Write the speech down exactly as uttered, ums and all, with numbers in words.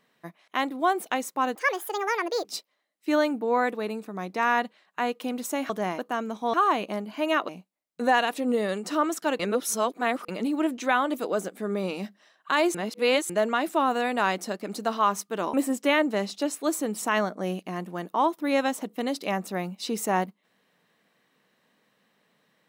And once I spotted Thomas sitting alone on the beach. Feeling bored waiting for my dad, I came to say hello with them the whole hi and hang out with me. That afternoon, Thomas got a game of salt my ring, and he would have drowned if it wasn't for me. I smashed his, and then my father and I took him to the hospital. Missus Danvish just listened silently, and when all three of us had finished answering, she said,